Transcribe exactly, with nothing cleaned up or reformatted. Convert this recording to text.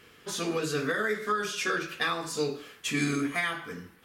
So it was the very first church council to happen.